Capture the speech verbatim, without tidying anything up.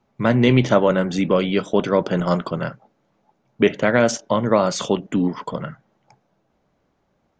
من نمیتوانم زیبایی خود را پنهان کنم. بهتر است آن را از خود دور کنم.